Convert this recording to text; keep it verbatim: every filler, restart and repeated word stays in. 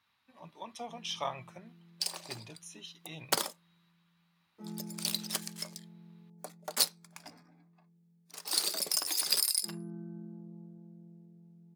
In den und unteren Schranken findet sich in